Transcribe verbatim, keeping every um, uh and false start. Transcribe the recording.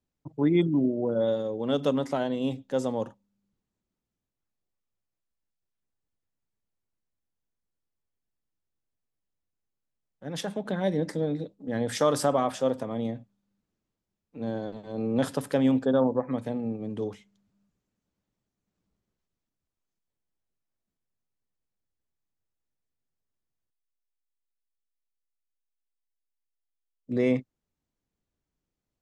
طويل و... ونقدر نطلع يعني ايه كذا مرة. انا شايف ممكن عادي نطلع يعني في شهر سبعة في شهر تمانية، ن- نخطف كام يوم كده ونروح مكان من دول. ليه؟